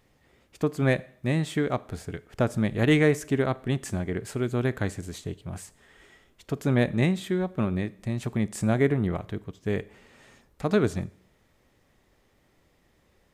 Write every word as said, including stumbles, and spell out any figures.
ひとつめ、年収アップする。ふたつめ、やりがいスキルアップにつなげる。それぞれ解説していきます。ひとつめ、年収アップの、ね、転職につなげるにはということで、例えばですね、